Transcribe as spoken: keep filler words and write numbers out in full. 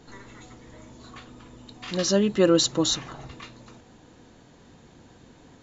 назови первый способ